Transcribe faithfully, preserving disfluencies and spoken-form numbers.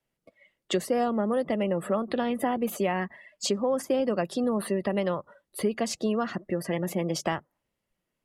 女性を守るためのフロントラインサービスや司法制度が機能するための追加資金は発表されませんでした。